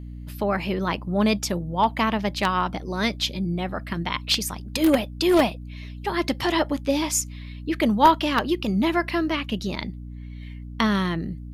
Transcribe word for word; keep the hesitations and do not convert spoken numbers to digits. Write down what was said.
before who like wanted to walk out of a job at lunch and never come back. She's like, do it, do it. You don't have to put up with this. You can walk out. You can never come back again. Um,